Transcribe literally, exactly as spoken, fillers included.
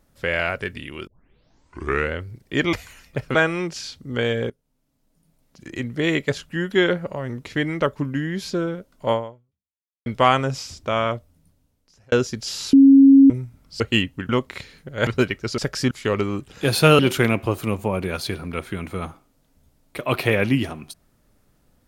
færdig lige ud. Et eller andet med en væg af skygge, og en kvinde, der kunne lyse, og en barnes, der havde sit s*** så helt vildt luk. Jeg ved ikke, det så taxilfjollet ud. Jeg sad lidt træner og prøvede at finde ud af, hvor jeg har set ham der fyren før. Og kan jeg lide ham?